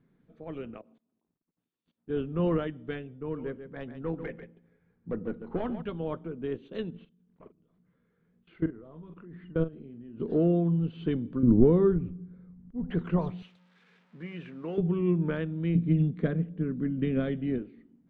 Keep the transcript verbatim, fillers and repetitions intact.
fallen off. There's no right bank, no left bank, no bend. But the quantum water, the essence. Sri Ramakrishna, in his own simple words, put across these noble man-making, character-building ideas.